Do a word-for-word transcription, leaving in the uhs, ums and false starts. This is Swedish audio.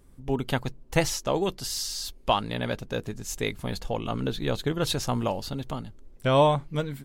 borde kanske testa att gå till Spanien. Jag vet att det är ett litet steg från just Holland, men jag skulle vilja se Sam Larsson i Spanien. Ja, men